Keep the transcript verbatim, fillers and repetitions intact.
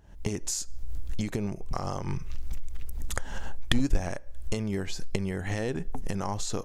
it's you can um, do that in your in your head and also